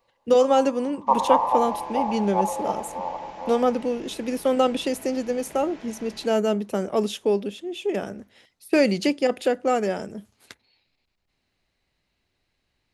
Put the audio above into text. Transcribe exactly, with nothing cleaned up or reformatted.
Normalde bunun bıçak falan tutmayı bilmemesi lazım. Normalde bu işte birisi ondan bir şey isteyince demesi lazım ki hizmetçilerden bir tane alışık olduğu şey şu yani. Söyleyecek, yapacaklar yani.